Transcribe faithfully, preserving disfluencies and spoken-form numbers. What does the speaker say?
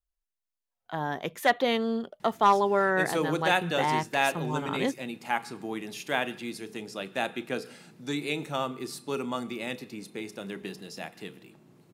uh, accepting a follower and, and so then what that does is that eliminates any tax avoidance strategies or things like that, because the income is split among the entities based on their business activity.